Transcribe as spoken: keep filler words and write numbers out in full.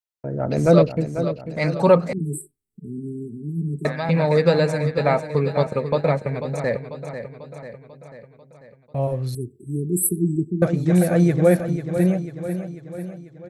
يعني اللي انا بالظبط. شايفه. يعني الكرة بتنزل، في موهبة لازم تلعب كل فترة وفترة عشان ما تنساش. اه بالظبط. هي بص، هي كده في الدنيا اي هوايه في الدنيا